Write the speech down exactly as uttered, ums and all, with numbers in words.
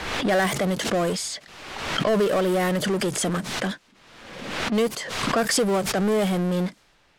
ja lähtenyt pois. Ovi oli jäänyt lukitsematta. Nyt, kaksi vuotta myöhemmin,